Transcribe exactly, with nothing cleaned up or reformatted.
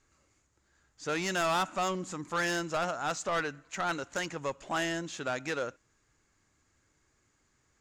So, you know, I phoned some friends. I, I started trying to think of a plan. Should I get a